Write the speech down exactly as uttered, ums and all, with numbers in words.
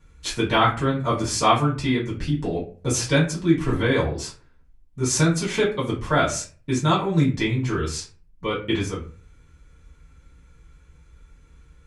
The doctrine of the sovereignty of the people ostensibly prevails. The censorship of the press is not only dangerous, but it is a